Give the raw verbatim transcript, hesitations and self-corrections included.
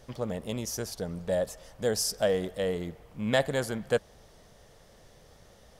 implement any system that there's a, a mechanism that